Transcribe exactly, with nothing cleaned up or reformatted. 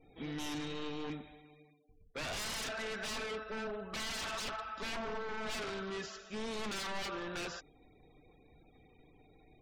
يؤمنون فآت ذا القربى حقه والمسكين وابن